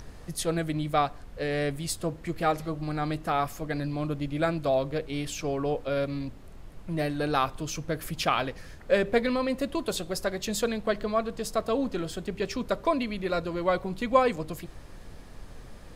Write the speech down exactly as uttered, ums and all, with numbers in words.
l'edizione veniva eh, visto più che altro come una metafora nel mondo di Dylan Dog e solo um, nel lato superficiale. Eh, per il momento è tutto. Se questa recensione in qualche modo ti è stata utile o se ti è piaciuta, condividila dove vuoi con chi vuoi. Voto finale.